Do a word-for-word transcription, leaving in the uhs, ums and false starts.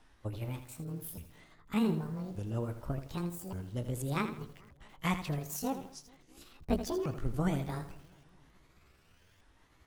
Oh, Your Excellency, I am only the lower court counselor Lebeziatnik, at your service. But General Pervoyedov